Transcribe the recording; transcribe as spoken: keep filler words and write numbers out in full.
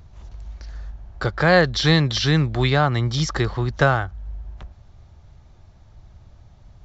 какая джин джин буян индийская хуета